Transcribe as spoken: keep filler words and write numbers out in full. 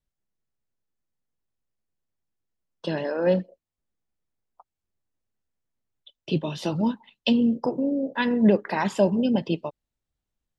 Trời ơi, thịt bò sống á, em cũng ăn được cá sống nhưng mà thịt bò